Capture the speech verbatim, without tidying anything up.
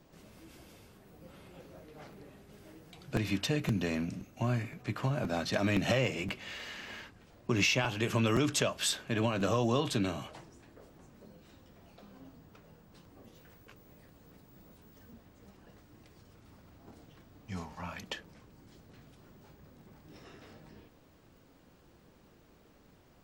But if you've taken Dean, why be quiet about it? I mean, Haig would have shouted it from the rooftops. He'd have wanted the whole world to know. You're right.